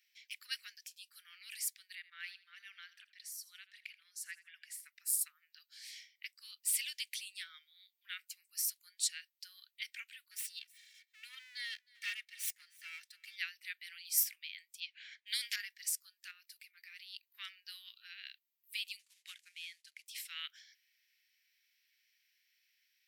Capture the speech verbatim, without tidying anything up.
È come quando ti dicono non rispondere mai male a un'altra persona perché non sai quello che sta passando. Ecco, se lo decliniamo un attimo questo concetto, è proprio così. Non dare per scontato che gli altri abbiano gli strumenti, non dare per scontato che magari quando eh, vedi un comportamento che ti fa